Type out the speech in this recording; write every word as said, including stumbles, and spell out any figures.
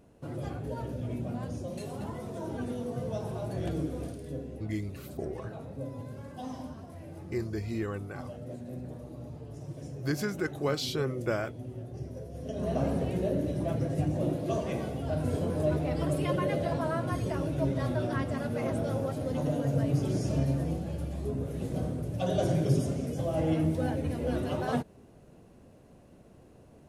Longing for in the here and now. This is the question that Oke, persiapannya berapa lama nih Kak untuk datang ke acara P S L Awards dua ribu dua puluh dua ini? Ada lagi khusus selain tiga bulan.